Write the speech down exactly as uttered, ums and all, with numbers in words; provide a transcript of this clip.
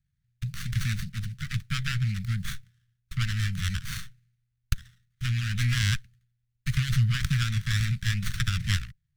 because it's, it's definitely a good spread of movement. So when I do that, it can also right click on the phone and click on piano.